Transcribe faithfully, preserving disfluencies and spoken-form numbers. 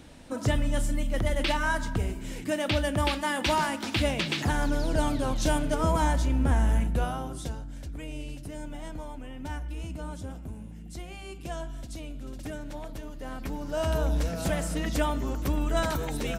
재미였으니까 데려가줄게. 그래 원래 너와 나의 와이키케이. 아무런 걱정도 하지 말고서 리듬에 몸을 맡기고서 움직여. 친구들 모두 다 불러. 스트레스 전부 풀어. Speak